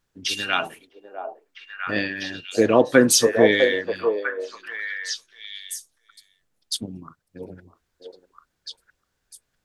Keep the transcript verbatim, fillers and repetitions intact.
in generale. Eh, però penso che insomma